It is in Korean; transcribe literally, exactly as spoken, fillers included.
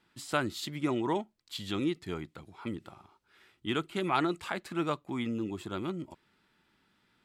일산 십이경으로 지정이 되어 있다고 합니다. 이렇게 많은 타이틀을 갖고 있는 곳이라면